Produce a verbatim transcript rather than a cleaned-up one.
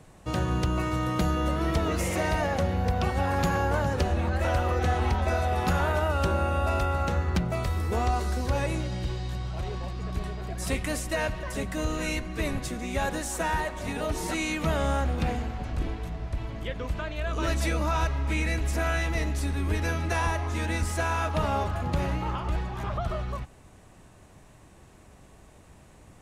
Take a step, take a leap into the other side. You don't see, run away. Let your heart beat in time into the rhythm that you decide. Walk away.